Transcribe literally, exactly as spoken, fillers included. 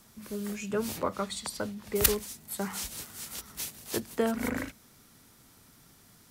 Будем ждем, пока все соберутся.